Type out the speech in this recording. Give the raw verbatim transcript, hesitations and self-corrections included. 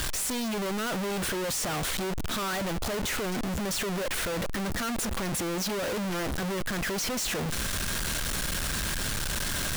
See, you will not read for yourself. You hide and play truant with Mister Whitford, and the consequence is you are ignorant of your country's history.